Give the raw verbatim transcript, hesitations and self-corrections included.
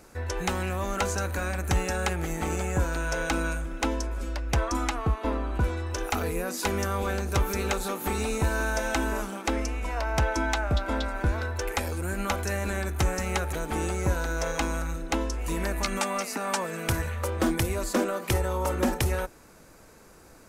No logro sacarte ya de mi vida. La vida se me ha vuelto filosofía. Qué duro es no tenerte día tras día. Dime cuándo vas a volver. Mami, yo solo quiero volverte a